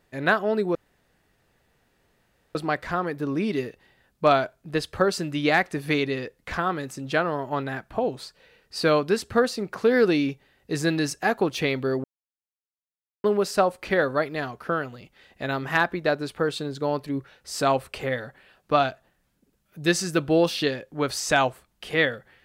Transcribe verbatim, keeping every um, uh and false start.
And not only was my comment deleted, but this person deactivated comments in general on that post. So this person clearly is in this echo chamber dealing with self-care right now, currently. And I'm happy that this person is going through self-care. But this is the bullshit with self-care.